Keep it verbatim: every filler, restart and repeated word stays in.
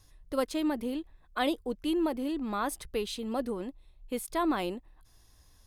त्वचेमधील आणि ऊतींमधील मास्ट पेशींमधून हिस्टामाइन